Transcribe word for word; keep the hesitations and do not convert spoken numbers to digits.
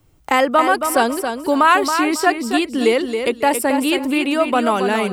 एल्बमक सङ्ग कुमार शीर्षक गीत लेल एकटा सङ्गीत वीडियो बनौलनि।